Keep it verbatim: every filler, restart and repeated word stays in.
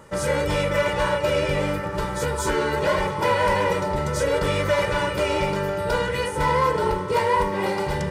주님의 강이 춤추게 해. 주님의 강이 우리 새롭게 해.